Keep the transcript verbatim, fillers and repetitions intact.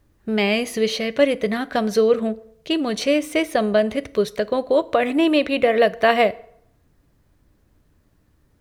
मैं इस विषय पर इतना कमज़ोर हूँ कि मुझे इससे संबंधित पुस्तकों को पढ़ने में भी डर लगता है।